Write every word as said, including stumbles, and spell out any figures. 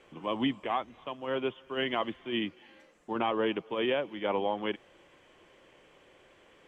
We've gotten somewhere this spring. Obviously, we're not ready to play yet. We got a long way to